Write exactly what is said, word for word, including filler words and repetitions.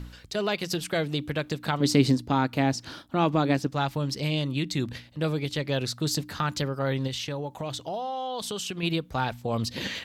to like and subscribe to the Productive Conversations podcast on all podcasting platforms and YouTube. And don't forget to check out exclusive content regarding this show across all social media platforms.